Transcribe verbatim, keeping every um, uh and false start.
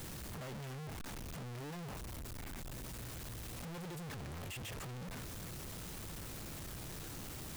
right now, and you, you have a different kind of relationship from me.